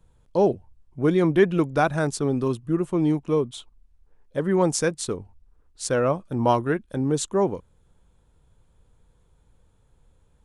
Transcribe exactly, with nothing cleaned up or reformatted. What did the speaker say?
Oh, William did look that handsome in those beautiful new clothes. Everyone said so. Sarah and Margaret and Miss Grover.